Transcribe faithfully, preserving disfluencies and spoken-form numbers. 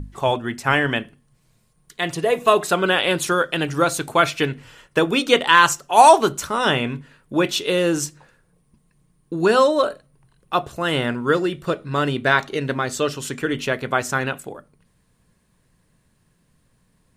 called retirement. And today, folks, I'm going to answer and address a question that we get asked all the time, which is, will a plan really put money back into my Social Security check if I sign up for it?